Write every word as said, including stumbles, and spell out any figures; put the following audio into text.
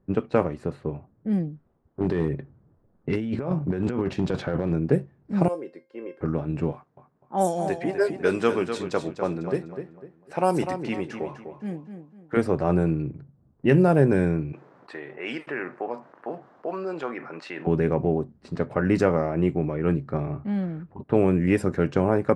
면접자가 있었어. 응, 근데 A가 면접을 진짜 잘 봤는데 응. 사람이 느낌이 별로 안 좋아. 어, 근데 어, 어. B는 면접을 진짜 못 봤는데 사람이 느낌이 좋아. 응, 그래서 나는 옛날에는 이제 A를 뽑았, 뽑, 뽑는 적이 많지. 뭐 내가 뭐 진짜 관리자가 아니고 막 이러니까 응, 보통은 위에서 결정을 하니까